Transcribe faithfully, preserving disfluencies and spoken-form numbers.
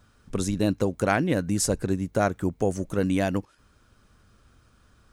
O presidente da Ucrânia disse acreditar que o povo ucraniano